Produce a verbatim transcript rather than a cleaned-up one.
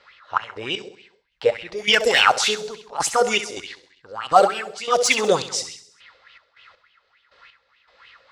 আরে ক্যাফেটেরিয়াতে আছে তো পাস্তা দিয়েছে, রাবার ব্যান্ড চিবাচ্ছি মনে হচ্ছে।